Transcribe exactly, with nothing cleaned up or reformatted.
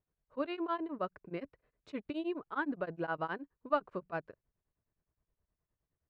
ہُریمانہٕ وقت نِتھ چھِ ٹیٖم اَنٛد بدلاوان وقفہٕ پتہٕ۔